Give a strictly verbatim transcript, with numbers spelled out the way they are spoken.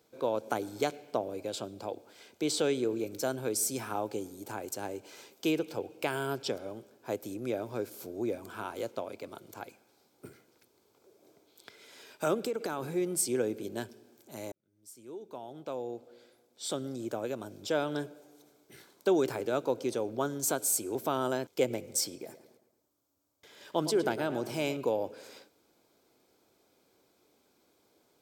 個第一代嘅信徒必須要認真去思考嘅議題，就係基督徒家長係點樣去撫養下一代嘅問題。喺基督教圈子裏邊咧，誒唔少講到信二代嘅文章咧，都會提到一個叫做溫室小花咧嘅名詞嘅。我唔知道大家有冇聽過